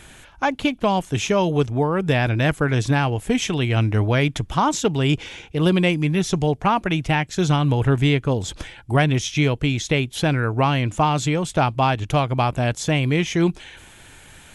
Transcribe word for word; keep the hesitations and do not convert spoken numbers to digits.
I kicked off the show with word that an effort is now officially underway to possibly eliminate municipal property taxes on motor vehicles. Greenwich G O P State Senator Ryan Fazio stopped by to talk about that same issue.